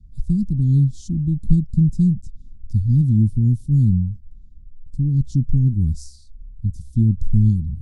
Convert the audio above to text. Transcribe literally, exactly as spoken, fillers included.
I thought that I should be quite content to have you for a friend, to watch your progress, and to feel pride in